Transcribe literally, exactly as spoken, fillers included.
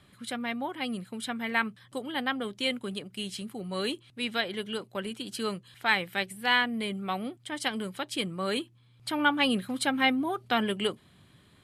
không trăm hai mươi mốt đến hai nghìn không trăm hai mươi lăm cũng là năm đầu tiên của nhiệm kỳ chính phủ mới. Vì vậy, lực lượng quản lý thị trường phải vạch ra nền móng cho chặng đường phát triển mới. Trong năm hai nghìn không trăm hai mươi mốt, toàn lực lượng